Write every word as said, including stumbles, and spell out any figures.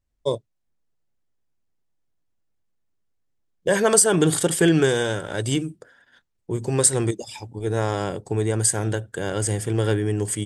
اه. يعني احنا مثلا بنختار فيلم آه، قديم، ويكون مثلا بيضحك وكده، كوميديا مثلا عندك آه، زي فيلم غبي منه فيه.